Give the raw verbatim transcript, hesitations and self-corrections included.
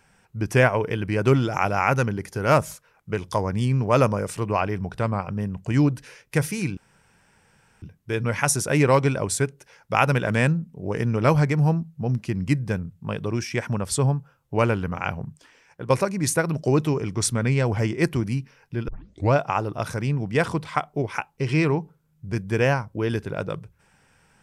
بتاعه اللي بيدل على عدم الاكتراث بالقوانين ولا ما يفرضه عليه المجتمع من قيود، كفيل بأنه يحسس أي راجل أو ست بعدم الأمان، وإنه لو هاجمهم ممكن جدا ما يقدروش يحموا نفسهم ولا اللي معاهم. البلطجي بيستخدم قوته الجسمانية وهيئته دي للإغواء على الآخرين، وبياخد حقه وحق غيره بالدراع وقلة الأدب.